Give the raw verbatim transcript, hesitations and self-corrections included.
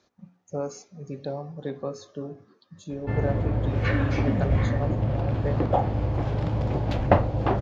Thus, the term refers to geographic region in the collection of mountain ranges.